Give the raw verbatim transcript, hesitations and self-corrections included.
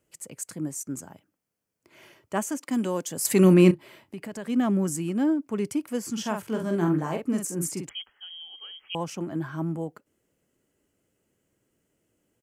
Rechtsextremisten sei. Das ist kein deutsches Phänomen, wie Katharina Mosene, Politikwissenschaftlerin am Leibniz-Institut für Forschung in Hamburg,